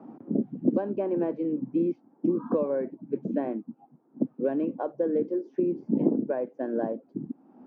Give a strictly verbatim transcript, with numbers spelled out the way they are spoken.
One can imagine these two covered with sand, running up the little streets in the bright sunlight.